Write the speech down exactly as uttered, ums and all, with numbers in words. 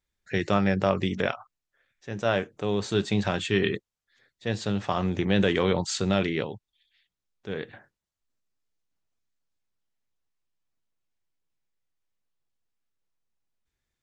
可以锻炼到力量。现在都是经常去健身房里面的游泳池那里游。对，